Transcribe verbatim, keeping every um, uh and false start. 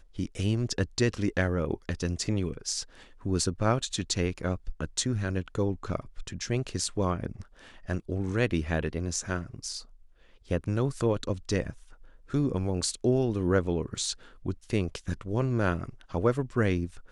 he aimed a deadly arrow at Antinous, who was about to take up a two-handed gold cup to drink his wine, and already had it in his hands. He had no thought of death. Who amongst all the revelers would think that one man, however brave,